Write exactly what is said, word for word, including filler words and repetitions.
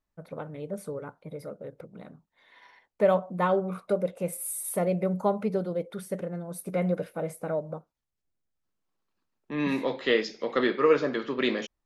a trovarmeli da sola e risolvere il problema. Però da urto perché sarebbe un compito dove tu stai prendendo uno stipendio per fare sta roba. Mm, ok, sì, ho capito. Però per esempio tu prima